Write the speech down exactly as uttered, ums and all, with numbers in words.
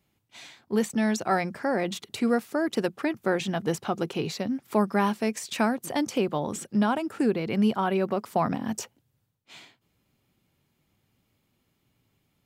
Listeners are encouraged to refer to the print version of this publication for graphics, charts, and tables not included in the audiobook format.